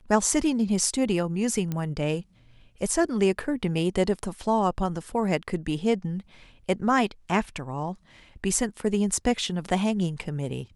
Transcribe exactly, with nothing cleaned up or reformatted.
While sitting in his studio musing one day, it suddenly occurred to me that if the flaw upon the forehead could be hidden, it might, after all, be sent for the inspection of the hanging committee.